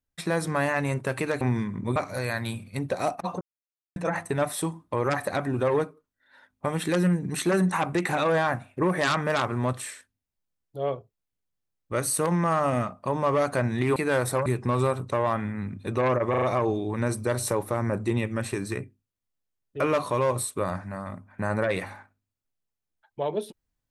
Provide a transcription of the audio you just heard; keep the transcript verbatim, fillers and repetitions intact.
مش لازمة يعني، انت كده م- يعني انت اقوى، انت راح تنافسه او راح تقابله دوت. فمش لازم مش لازم تحبكها قوي يعني، روح يا عم العب الماتش. اه. بس هما هما بقى كان ليهم كده سواء وجهة نظر طبعا، إدارة بقى وناس دارسة وفاهمة الدنيا ماشية ازاي. قال مم. لك خلاص بقى احنا احنا هنريح. ما هو بص،